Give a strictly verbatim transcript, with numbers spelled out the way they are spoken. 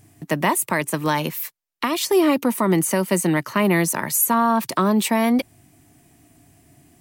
The best parts of life. Ashley high-performance sofas and recliners are soft, on-trend,